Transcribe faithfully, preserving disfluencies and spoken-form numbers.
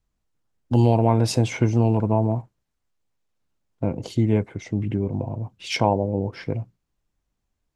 Bu normalde senin sözün olurdu ama sen hile yapıyorsun biliyorum abi. Hiç ağlama boş yere.